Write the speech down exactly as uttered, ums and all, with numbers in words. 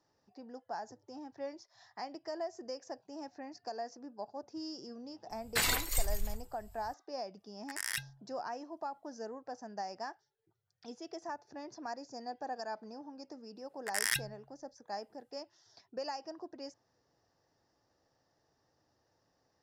Look पा सकते हैं फ्रेंड्स। एंड कलर्स देख सकते हैं फ्रेंड्स, कलर्स भी बहुत ही यूनिक एंड डिफरेंट कलर मैंने कंट्रास्ट पे ऐड किए हैं, जो आई होप आपको ज़रूर पसंद आएगा। इसी के साथ फ्रेंड्स हमारे चैनल पर अगर आप न्यू होंगे तो वीडियो को लाइक, चैनल को सब्सक्राइब करके बेल आइकन को प्रेस